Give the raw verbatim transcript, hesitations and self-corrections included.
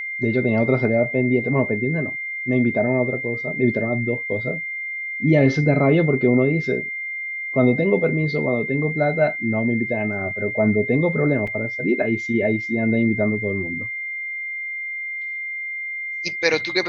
De hecho, tenía otra salida pendiente. Bueno, pendiente no. Me invitaron a otra cosa, me invitaron a dos cosas. Y a veces da rabia porque uno dice, cuando tengo permiso, cuando tengo plata, no me invitan a nada. Pero cuando tengo problemas para salir, ahí sí, ahí sí anda invitando a todo el mundo. Y pero tú qué